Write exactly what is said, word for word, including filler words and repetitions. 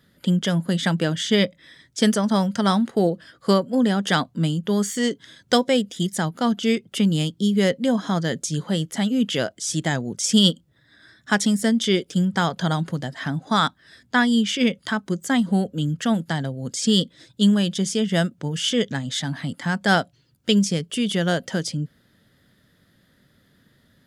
听证会上表示，前总统特朗普和幕僚长梅多斯都被提早告知去年一月六号的集会参与者携带武器。哈钦森只听到特朗普的谈话，大意是他不在乎民众带了武器，因为这些人不是来伤害他的，并且拒绝了特勤